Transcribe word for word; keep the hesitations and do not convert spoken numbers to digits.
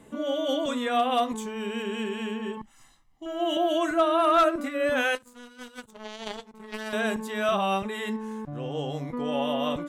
胡杨去，忽然天赐从天降临，荣光